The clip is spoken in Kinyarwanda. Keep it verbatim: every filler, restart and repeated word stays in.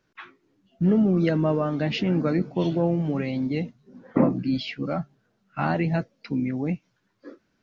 n'umunyamabanga nshingwabikorwa w'umurenge wa bwishyura. hari hatumiwe